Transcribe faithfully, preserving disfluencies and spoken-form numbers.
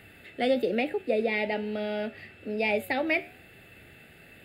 Lên cho chị mấy khúc dài dài đầm uh, dài sáu mét.